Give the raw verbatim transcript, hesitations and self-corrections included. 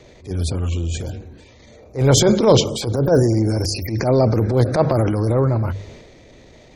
de desarrollo social. En los centros se trata de diversificar la propuesta para lograr una más